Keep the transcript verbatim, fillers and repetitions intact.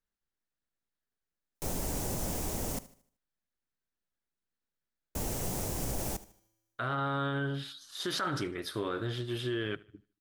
嗯、是上景没错，但是就是